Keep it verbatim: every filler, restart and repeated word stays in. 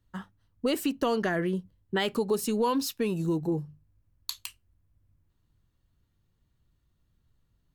wey fit turn garri, na Ikogosi warm spring you go go.